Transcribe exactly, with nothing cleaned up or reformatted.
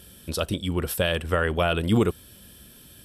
I think you would have fared very well, and you would have